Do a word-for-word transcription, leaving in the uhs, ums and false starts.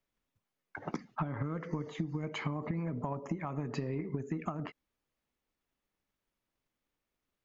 I heard what you were talking about the other day with the alchemy.